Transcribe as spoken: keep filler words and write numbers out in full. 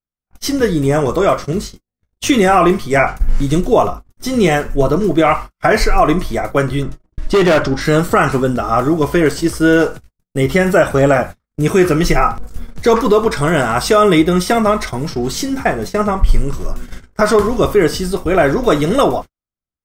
新的一年我都要重启。去年奥林匹亚已经过了，今年我的目标还是奥林匹亚冠军。接着主持人 Frank 问的啊，如果菲尔西斯哪天再回来，你会怎么想？这不得不承认啊，肖恩雷登相当成熟，心态呢相当平和。他说，如果菲尔西斯回来，如果赢了我，